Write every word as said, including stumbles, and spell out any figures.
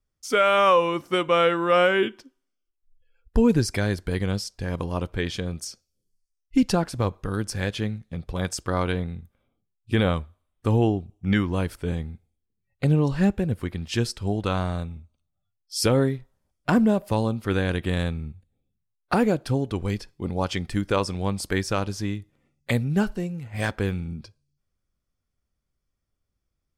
south, am I right? Boy, this guy is begging us to have a lot of patience. He talks about birds hatching and plants sprouting. You know, the whole new life thing. And it'll happen if we can just hold on. Sorry, I'm not falling for that again. I got told to wait when watching two thousand one Space Odyssey, and nothing happened.